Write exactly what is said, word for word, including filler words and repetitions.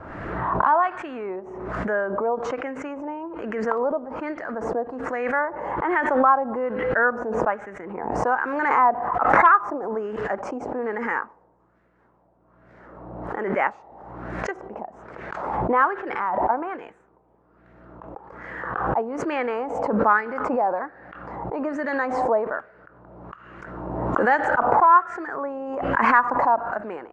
I like to use the grilled chicken seasoning. It gives it a little hint of a smoky flavor and has a lot of good herbs and spices in here. So I'm going to add approximately a teaspoon and a half and a dash, just because. Now we can add our mayonnaise. I use mayonnaise to bind it together. It gives it a nice flavor. So that's approximately a half a cup of mayonnaise.